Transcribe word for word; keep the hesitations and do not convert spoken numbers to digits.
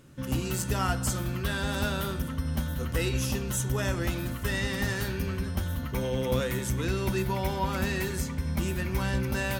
He's got some nerve, the patience wearing thin. Boys will be boys, even when they're